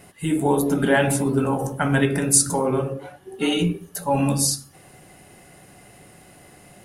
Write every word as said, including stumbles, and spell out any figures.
He was the grandfather of American scholar A. Thomas.